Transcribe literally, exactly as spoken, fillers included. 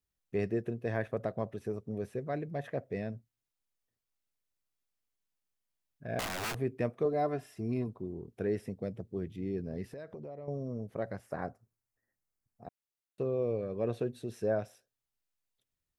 Perder trinta reais pra estar com uma princesa com você vale mais que a pena. É, houve tempo que eu ganhava cinco, três e cinquenta por dia, né? Isso é quando eu era um fracassado. Tô- agora eu sou de sucesso.